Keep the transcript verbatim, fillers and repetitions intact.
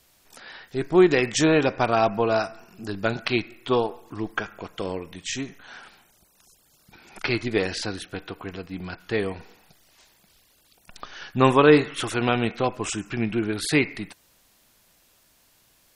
E poi leggere la parabola del banchetto, Luca quattordici, che è diversa rispetto a quella di Matteo. Non vorrei soffermarmi troppo sui primi due versetti,